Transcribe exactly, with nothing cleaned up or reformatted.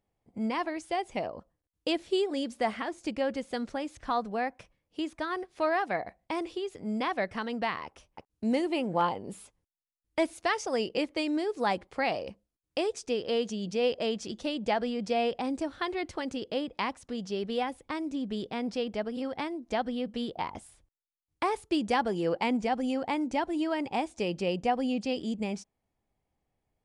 Never says who. If he leaves the house to go to some place called work, he's gone forever, and he's never coming back. Moving ones. Especially if they move like prey. H D A G J H E K W J N two twenty-eight X B J B S N D B N J W N W B S. S B W N W N W N S J J W J E N